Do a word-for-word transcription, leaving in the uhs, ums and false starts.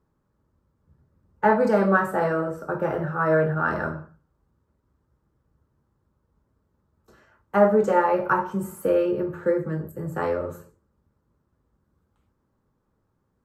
Every day my sales are getting higher and higher. Every day I can see improvements in sales.